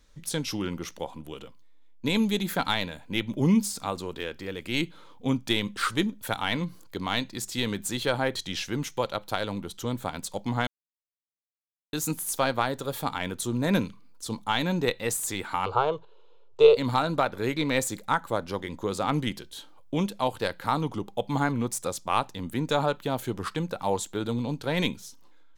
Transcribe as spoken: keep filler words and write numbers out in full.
siebzehn Schulen gesprochen wurde. Nehmen wir die Vereine neben uns, also der D L R G, und dem Schwimmverein, gemeint ist hier mit Sicherheit die Schwimmsportabteilung des Turnvereins Oppenheim, mindestens zwei weitere Vereine zu nennen. Zum einen der S C Hahnheim, der im Hallenbad regelmäßig Aquajogging-Kurse anbietet. Und auch der Kanuclub Oppenheim nutzt das Bad im Winterhalbjahr für bestimmte Ausbildungen und Trainings.